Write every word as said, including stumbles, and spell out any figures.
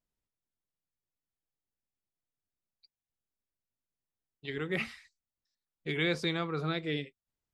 Yo creo que, yo creo que soy una persona que